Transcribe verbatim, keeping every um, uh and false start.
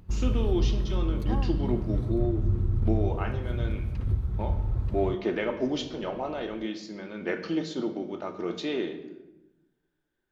수도 심지어는 유튜브로 보고 뭐 아니면은 어? 뭐 이렇게 내가 보고 싶은 영화나 이런 게 있으면은 넷플릭스로 보고 다 그러지.